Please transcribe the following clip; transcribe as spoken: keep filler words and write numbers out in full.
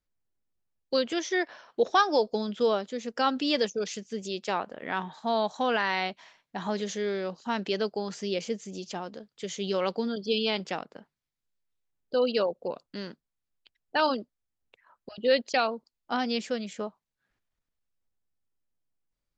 我就是我换过工作，就是刚毕业的时候是自己找的，然后后来然后就是换别的公司也是自己找的，就是有了工作经验找的。都有过，嗯。但我我觉得找啊，你说你说。